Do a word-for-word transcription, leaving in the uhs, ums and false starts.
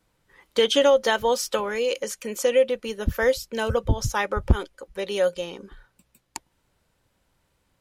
Digital Devil's Story is considered to be the first notable cyberpunk video game.